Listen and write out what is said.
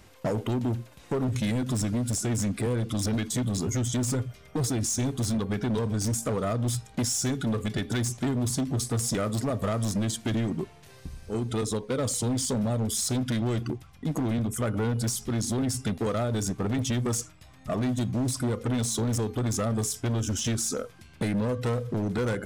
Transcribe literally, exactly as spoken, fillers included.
Ao todo, foram quinhentos e vinte e seis inquéritos remetidos à Justiça, com seiscentos e noventa e nove instaurados e cento e noventa e três termos circunstanciados lavrados neste período. Outras operações somaram cento e oito, incluindo flagrantes, prisões temporárias e preventivas, além de busca e apreensões autorizadas pela Justiça. Em nota, o delegado